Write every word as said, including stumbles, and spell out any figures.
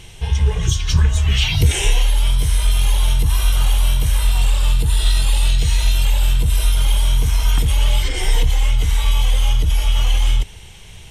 Authorized transmission.